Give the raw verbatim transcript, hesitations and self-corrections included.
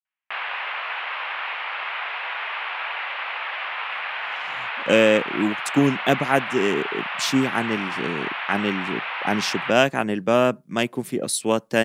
آآ وتكون أبعد شي عن ال عن ال عن الشباك، عن الباب، ما يكون في أصوات تانية